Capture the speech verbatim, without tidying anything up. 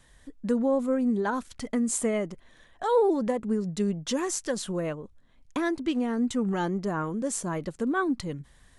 The Wolverine laughed and said, "Oh, that will do just as well," and began to run down the side of the mountain.